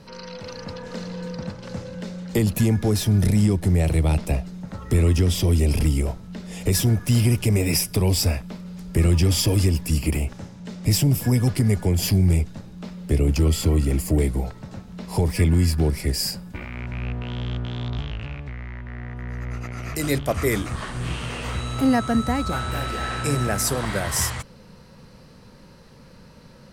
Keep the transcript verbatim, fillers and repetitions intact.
El tiempo es un río que me arrebata, pero yo soy el río. Es un tigre que me destroza, pero yo soy el tigre. Es un fuego que me consume, pero yo soy el fuego. Jorge Luis Borges. En el papel. En la pantalla. En las ondas.